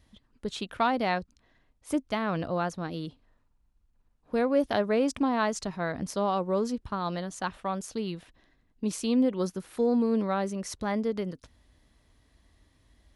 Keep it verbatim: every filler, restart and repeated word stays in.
but she cried out, "Sit down, O Asma'i." Wherewith I raised my eyes to her and saw a rosy palm in a saffron sleeve. Meseemed it was the full moon rising splendid in the